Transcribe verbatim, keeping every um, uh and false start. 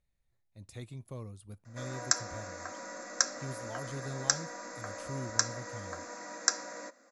and taking photos with many of the competitors. He was larger than life and a true one of a kind.